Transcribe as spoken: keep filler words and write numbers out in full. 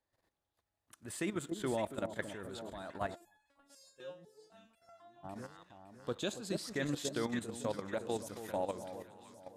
The sea wasn't so often a picture of his quiet life. Um, but just as he skimmed stones and saw the ripples that followed,